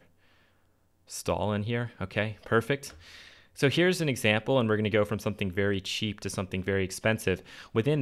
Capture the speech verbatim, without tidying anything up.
stall in here. Okay, perfect. So here's an example, and we're going to go from something very cheap to something very expensive. Within